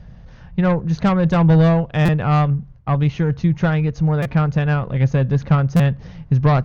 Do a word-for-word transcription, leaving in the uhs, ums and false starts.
you know, just comment down below, and um, I'll be sure to try and get some more of that content out. Like I said, this content is brought